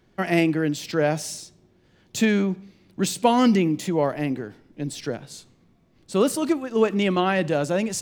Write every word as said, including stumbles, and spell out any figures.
our anger and stress to responding to our anger and stress. So let's look at what Nehemiah does. I think it's